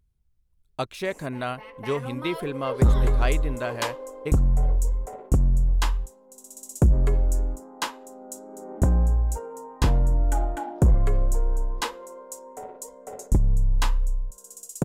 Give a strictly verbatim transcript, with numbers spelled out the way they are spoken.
ਅਕਸ਼ੈ ਖੰਨਾ, ਜੋ ਹਿੰਦੀ ਫਿਲਮਾਂ ਵਿੱਚ ਦਿਖਾਈ ਦਿੰਦਾ ਹੈ, ਇੱਕ